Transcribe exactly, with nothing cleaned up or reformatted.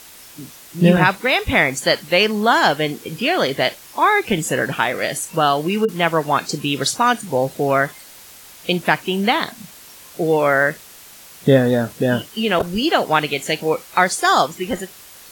You yeah. have grandparents that they love and dearly that are considered high risk. Well, we would never want to be responsible for infecting them. Or, yeah, yeah, yeah. you know, we don't want to get sick or ourselves because it's,